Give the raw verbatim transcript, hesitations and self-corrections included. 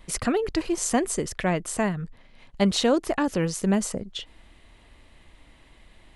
"He's coming to his senses," cried Sam, and showed the others the message.